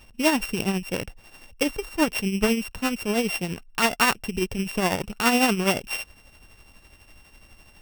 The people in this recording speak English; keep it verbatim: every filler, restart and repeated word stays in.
Yes, he answered. If a fortune brings consolation, I ought to be consoled. I am rich.